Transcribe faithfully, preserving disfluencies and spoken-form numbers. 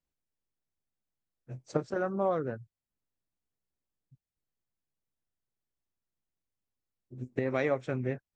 सबसे लंबा ऑर्गन? दे भाई, ऑप्शन दे।